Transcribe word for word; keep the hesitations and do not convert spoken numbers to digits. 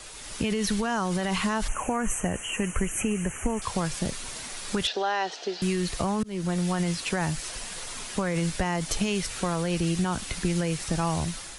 It is well that a half corset should precede the full corset, which last is used only when one is dressed, for it is bad taste for a lady not to be laced at all.